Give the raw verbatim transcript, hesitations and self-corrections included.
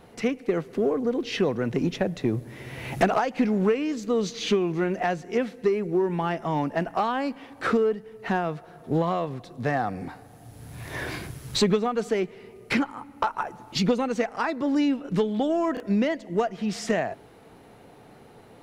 take their four little children, they each had two, and I could raise those children as if they were my own, and I could have loved them. So he goes on to say, Can I, I, she goes on to say, I believe the Lord meant what he said.